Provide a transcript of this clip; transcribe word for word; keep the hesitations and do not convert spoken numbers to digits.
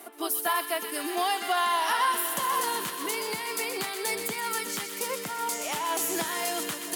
пуста, как и мой бар. Оставь меня, меня на девочек играй. Я знаю,